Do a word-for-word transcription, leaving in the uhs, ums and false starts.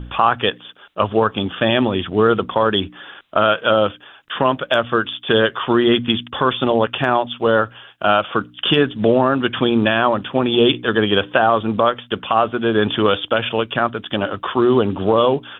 pockets of working families. We're the party uh, of Trump efforts to create these personal accounts where uh, for kids born between now and twenty-eight, they're going to get a thousand bucks deposited into a special account that's going to accrue and grow